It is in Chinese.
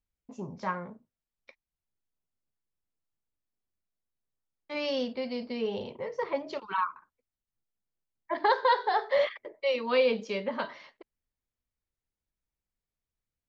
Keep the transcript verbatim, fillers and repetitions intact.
紧张。对对对对，那是很久了。对，我也觉得。